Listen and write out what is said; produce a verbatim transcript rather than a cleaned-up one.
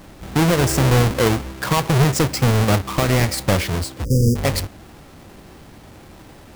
we have assembled a comprehensive team of cardiac specialists,